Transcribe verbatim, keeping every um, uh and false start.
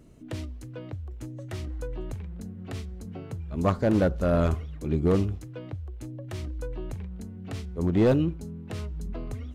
Tambahkan data poligon, kemudian